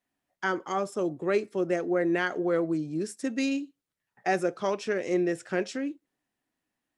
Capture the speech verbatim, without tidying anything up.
I'm also grateful that we're not where we used to be as a culture in this country.